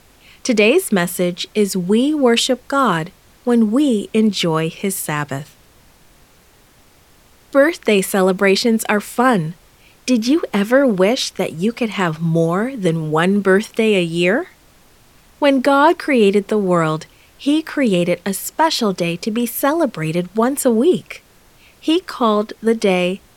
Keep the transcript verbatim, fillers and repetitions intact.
Today's message is we worship God when we enjoy His Sabbath. Birthday celebrations are fun. Did you ever wish that you could have more than one birthday a year? When God created the world, He created a special day to be celebrated once a week. He called the day